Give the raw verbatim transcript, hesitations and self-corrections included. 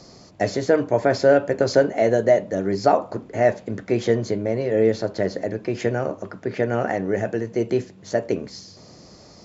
Assistant Professor Peterson added that the result could have implications in many areas such as educational, occupational and rehabilitative settings.